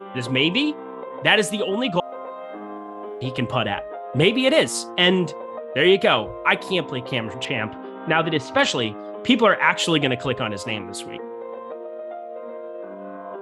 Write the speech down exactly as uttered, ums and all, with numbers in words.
This maybe that is the only goal he can putt at. Maybe it is. And there you go. I can't play Cameron Champ now that especially people are actually going to click on his name this week.